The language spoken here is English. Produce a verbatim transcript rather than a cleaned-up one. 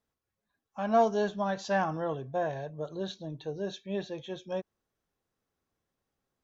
I know this might sound really bad, but listening to this music just makes